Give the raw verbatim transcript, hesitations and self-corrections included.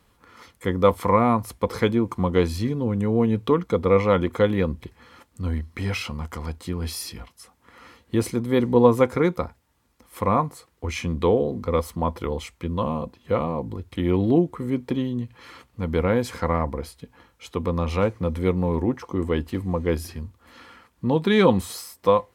Когда Франц подходил к магазину, у него не только дрожали коленки, но и бешено колотилось сердце. Если дверь была закрыта, Франц очень долго рассматривал шпинат, яблоки и лук в витрине, набираясь храбрости, чтобы нажать на дверную ручку и войти в магазин. Внутри он вста-